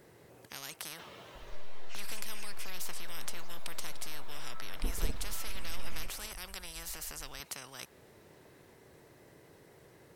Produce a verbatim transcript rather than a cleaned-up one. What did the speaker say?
I like you. You can come work for us if you want to. We'll protect you. We'll help you. And he's like, just so you know, eventually I'm going to use this as a way to, like,